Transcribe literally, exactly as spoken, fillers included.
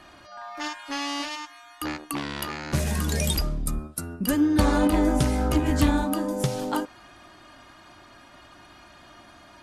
Bananas in pajamas.